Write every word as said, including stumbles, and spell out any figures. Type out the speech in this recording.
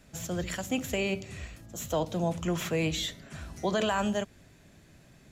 Oder ich kann es nicht sehen, dass das Datum abgelaufen ist. Oder Länder,